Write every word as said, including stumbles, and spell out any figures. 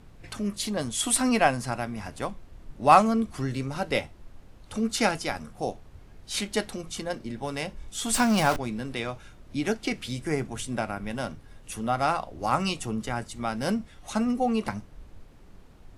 통치는 수상이라는 사람이 하죠. 왕은 군림하되 통치하지 않고 실제 통치는 일본의 수상이 하고 있는데요. 이렇게 비교해 보신다라면은 주나라 왕이 존재하지만은 환공이 당